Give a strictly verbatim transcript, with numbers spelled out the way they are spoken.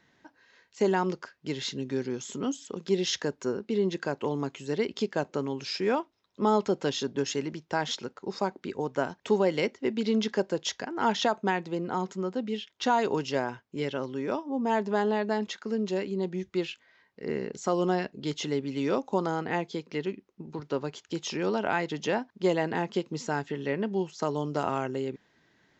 Selamlık girişini görüyorsunuz. O giriş katı birinci kat olmak üzere iki kattan oluşuyor. Malta taşı döşeli bir taşlık, ufak bir oda, tuvalet ve birinci kata çıkan ahşap merdivenin altında da bir çay ocağı yer alıyor. Bu merdivenlerden çıkılınca yine büyük bir e, salona geçilebiliyor. Konağın erkekleri burada vakit geçiriyorlar. Ayrıca gelen erkek misafirlerini bu salonda ağırlayabiliyor.